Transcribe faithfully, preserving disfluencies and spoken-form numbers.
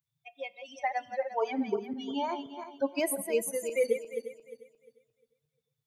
Poem लिखनी है तो किस बेसिस पे लिखनी है?